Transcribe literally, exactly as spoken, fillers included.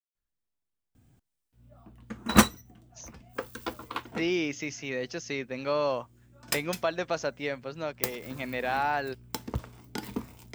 Sí, sí, sí, de hecho sí, tengo, tengo un par de pasatiempos, ¿no? Que en general